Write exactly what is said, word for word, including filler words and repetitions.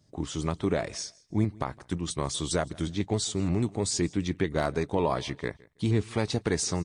Cursos naturais. O impacto dos nossos hábitos de consumo no conceito de pegada ecológica, que reflete a pressão